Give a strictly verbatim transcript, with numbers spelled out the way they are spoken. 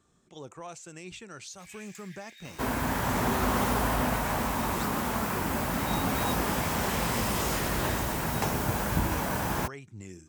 People across the nation are suffering from back pain. Great news.